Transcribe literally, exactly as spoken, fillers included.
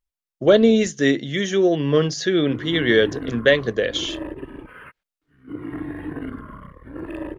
When is the usual monsoon period in Bangladesh?